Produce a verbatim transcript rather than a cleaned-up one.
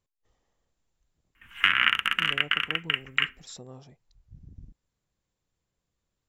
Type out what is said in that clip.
давай попробуем других персонажей